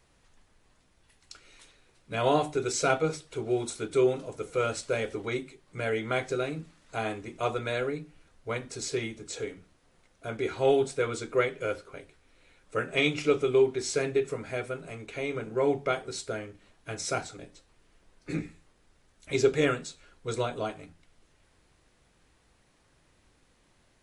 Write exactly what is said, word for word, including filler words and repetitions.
Now after the Sabbath, towards the dawn of the first day of the week, Mary Magdalene and the other Mary went to see the tomb. And behold, there was a great earthquake. For an angel of the Lord descended from heaven and came and rolled back the stone and sat on it. His appearance was like lightning,